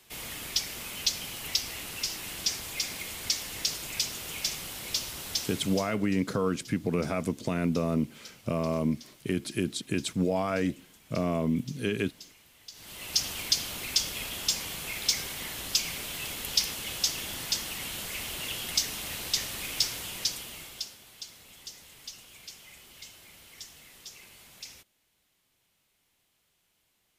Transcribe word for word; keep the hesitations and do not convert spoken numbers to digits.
It's why we encourage people to have a plan done. Um, it's it's it's why um, it. it